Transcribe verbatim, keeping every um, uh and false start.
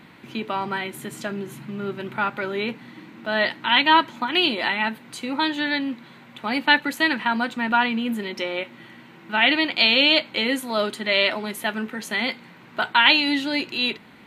keep all my systems moving properly. But I got plenty. I have two hundred twenty-five percent of how much my body needs in a day. Vitamin A is low today, only seven percent, but I usually eat